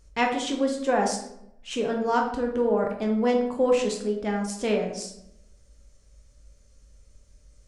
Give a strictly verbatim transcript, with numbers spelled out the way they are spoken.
After she was dressed, she unlocked her door and went cautiously downstairs.